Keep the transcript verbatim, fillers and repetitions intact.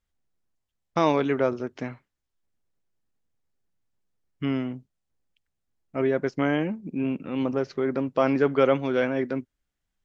हाँ ऑलिव डाल सकते हैं। हम्म। अभी आप इसमें न- मतलब इसको एकदम पानी जब गर्म हो जाए ना एकदम